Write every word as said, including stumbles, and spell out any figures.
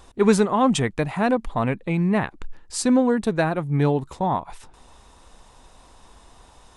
It was an object that had upon it a nap, similar to that of milled cloth.